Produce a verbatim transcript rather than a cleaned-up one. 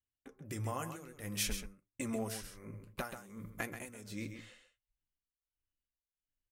demand your attention, emotion, time, and energy